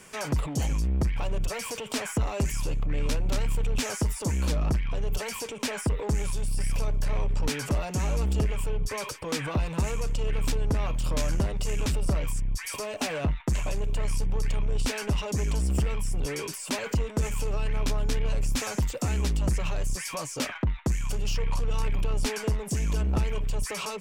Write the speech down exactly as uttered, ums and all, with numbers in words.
Kuchen, eine Dreivierteltasse Eis, Zweckmehl, ein Dreivierteltasse Zucker, eine Dreivierteltasse ungesüßtes Kakaopulver, ein halber Teelöffel Backpulver, ein halber Teelöffel Natron, ein Teelöffel Salz, zwei Eier, eine Tasse Buttermilch, eine halbe Tasse Pflanzenöl, zwei Teelöffel reiner Vanilleextrakt, eine Tasse heißes Wasser. Für die Schokolade da so nehmen Sie dann eine Tasse halb